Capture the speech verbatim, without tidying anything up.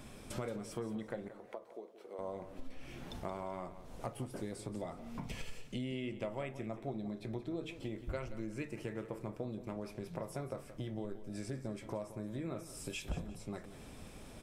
несмотря на свой уникальный подход, отсутствие эс о два. И давайте наполним эти бутылочки. Каждую из этих я готов наполнить на восемьдесят процентов, ибо это действительно очень классные вина с сочетанием цена.